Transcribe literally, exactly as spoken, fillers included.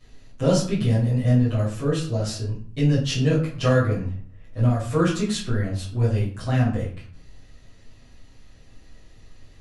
Thus began and ended our first lesson in the Chinook jargon and our first experience with a clam bake.